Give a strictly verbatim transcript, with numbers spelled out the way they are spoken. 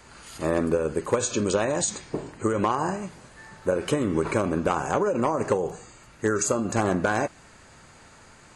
And uh, the question was asked, who am I that a king would come and die? I read an article here some time back